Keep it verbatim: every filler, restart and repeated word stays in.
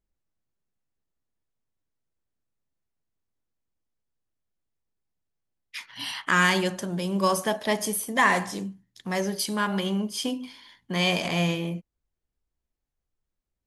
Ah, eu também gosto da praticidade, mas ultimamente, né, é,